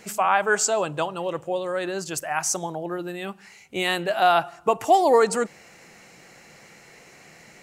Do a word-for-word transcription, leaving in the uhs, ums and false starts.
five or so and don't know what a Polaroid is, just ask someone older than you. And uh, but Polaroids were